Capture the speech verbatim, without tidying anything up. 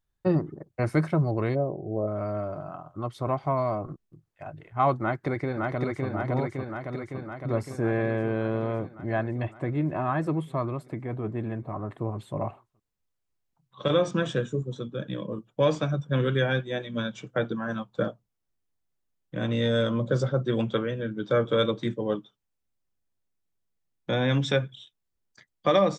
هي فكرة مغرية، وأنا بصراحة يعني هقعد معاك كده كده نتكلم في الموضوع ف... بس آه، يعني محتاجين، أنا عايز أبص على دراسة الجدوى دي اللي أنتوا عملتوها الصراحة. خلاص ماشي، هشوفه صدقني واقول هو اصلا حتى كان بيقول لي عادي يعني ما تشوف حد معانا وبتاع. يعني آه، ما كذا حد يبقوا متابعين البتاع بتبقى لطيفة برضه. فيا مسهل. خلاص